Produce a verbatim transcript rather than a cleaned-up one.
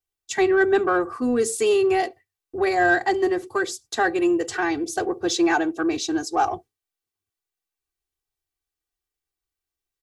trying to remember who is seeing it, where, and then of course, targeting the times that we're pushing out information as well.